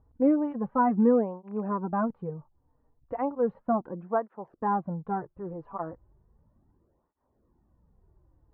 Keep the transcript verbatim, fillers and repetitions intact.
merely the five million you have about you. Danglars felt a dreadful spasm dart through his heart.